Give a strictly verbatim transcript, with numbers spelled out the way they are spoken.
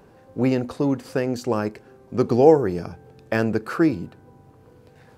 we include things like the Gloria and the Creed.